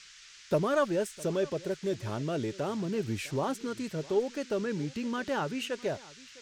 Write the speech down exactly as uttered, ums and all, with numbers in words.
તમારા વ્યસ્ત સમયપત્રકને ધ્યાનમાં લેતાં મને વિશ્વાસ નથી થતો કે તમે મીટિંગ માટે આવી શક્યા!